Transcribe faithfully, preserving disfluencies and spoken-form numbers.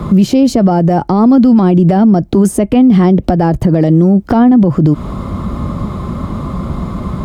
ವಿಶೇಷವಾದ ಆಮದು ಮಾಡಿದ ಮತ್ತು ಸೆಕೆಂಡ್ ಹ್ಯಾಂಡ್ ಪದಾರ್ಥಗಳನ್ನು ಕಾಣಬಹುದು.